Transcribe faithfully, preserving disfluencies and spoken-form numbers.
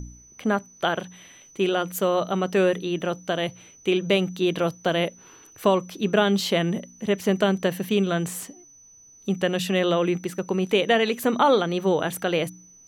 knattar till alltså amatöridrottare, till bänkidrottare, folk i branschen, representanter för Finlands internationella olympiska kommitté. Där är liksom alla nivåer ska läsa.